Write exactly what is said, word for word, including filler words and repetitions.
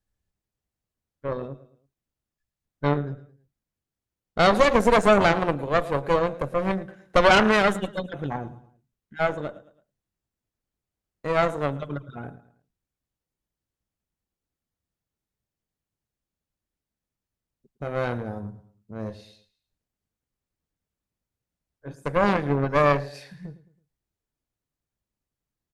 اه. آه. انا مش فاكر اسئله سهله يا عم من الجغرافيا وكده وانت فاهم. طب يا عم، ايه اصغر دوله في العالم؟ ايه اصغر ايه اصغر دوله في العالم؟ تمام يا عم، ماشي. بس كمان مش ببلاش.